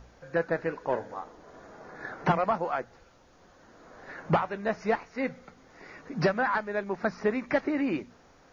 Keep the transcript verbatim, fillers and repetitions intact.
المودة في القربى، ترى ما هو أجر. بعض الناس يحسب، جماعة من المفسرين كثيرين